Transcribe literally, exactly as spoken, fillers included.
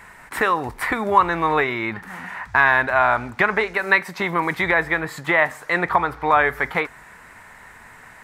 Till two one in the lead. Mm-hmm. And um, going to be get the next achievement, which you guys are going to suggest in the comments below for Kate.